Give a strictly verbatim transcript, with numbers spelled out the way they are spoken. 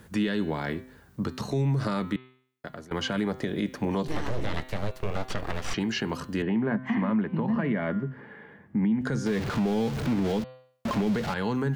די איי וואי בתחום הביולוגיה. אז למשל אם את תראי תמונות של אנשים שמחדירים לעצמם לתוך היד מין כזה כמו תנועות כמו באיירון מן